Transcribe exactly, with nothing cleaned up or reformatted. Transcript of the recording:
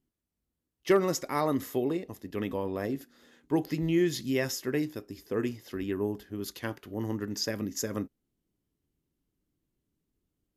Journalist Alan Foley of the Donegal Live broke the news yesterday that the thirty-three-year-old, who was capped one hundred seventy-seven